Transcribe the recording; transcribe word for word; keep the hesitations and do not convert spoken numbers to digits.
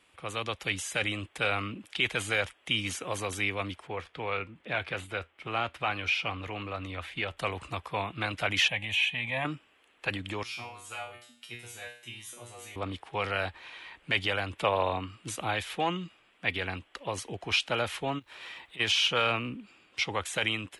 Az adatai szerint kétezer-tíz az az év, amikortól elkezdett látványosan romlani a fiataloknak a mentális egészsége. Tegyük gyorsan hozzá, hogy kétezer-tíz az az év, amikor megjelent az iPhone, megjelent az okostelefon, és sokak szerint